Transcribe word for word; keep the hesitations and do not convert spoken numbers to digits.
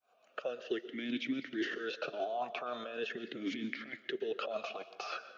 Conflict management refers to the long-term management of intractable conflicts.